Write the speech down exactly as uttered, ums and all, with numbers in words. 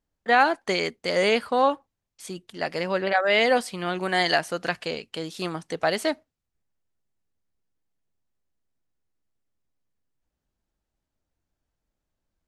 Ahora te, te dejo si la querés volver a ver o si no alguna de las otras que, que dijimos, ¿te parece?